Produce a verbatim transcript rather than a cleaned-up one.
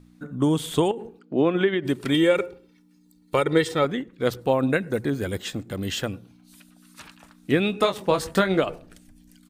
do so only with the prior permission of the respondent, that is Election Commission. ఇంత స్పష్టంగా